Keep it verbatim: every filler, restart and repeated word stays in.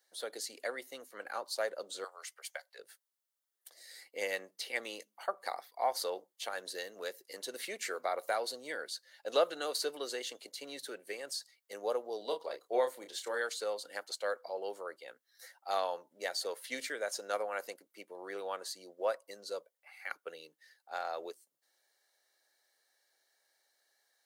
so I could see everything from an outside observer's perspective. And Tammy Hartkoff also chimes in with into the future, about a thousand years. I'd love to know if civilization continues to advance and what it will look like, or if we destroy ourselves and have to start all over again. Um, yeah, so future, that's another one I think people really want to see what ends up happening uh, with